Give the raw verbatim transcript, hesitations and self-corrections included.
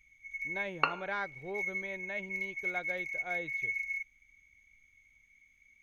नहि हमरा घोघमे नहि नीक लगैत अछि।